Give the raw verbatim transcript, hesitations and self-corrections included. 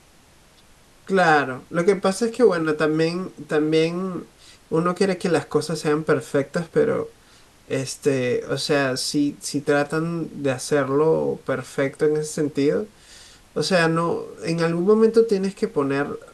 Claro, lo que pasa es que bueno, también, también uno quiere que las cosas sean perfectas, pero este, o sea, si, si tratan de hacerlo perfecto en ese sentido, o sea, no, en algún momento tienes que poner